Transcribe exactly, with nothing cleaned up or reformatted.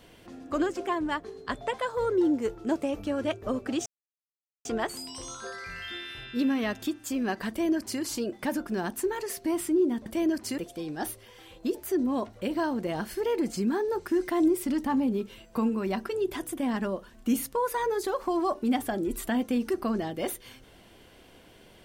この時間はあったかホーミングの提供でお送りします。今やキッチンは家庭の中心、家族の集まるスペースになって家庭の中できています。いつも笑顔であふれる自慢の空間にするために、今後役に立つであろうディスポーザーの情報を皆さんに伝えていくコーナーです。